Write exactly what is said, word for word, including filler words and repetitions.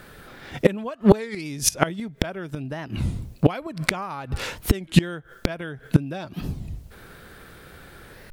In what ways are you better than them? Why would God think you're better than them?